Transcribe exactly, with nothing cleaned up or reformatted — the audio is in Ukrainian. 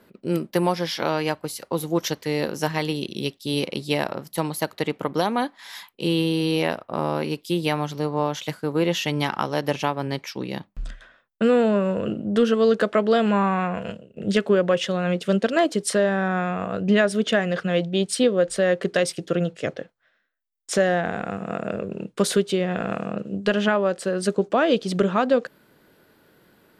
Ти можеш якось озвучити взагалі, які є в цьому секторі проблеми і які є, можливо, шляхи вирішення, але держава не чує? Ну, дуже велика проблема, яку я бачила навіть в інтернеті, це для звичайних навіть бійців, це китайські турнікети. Це, по суті, держава це закупає, якісь бригади.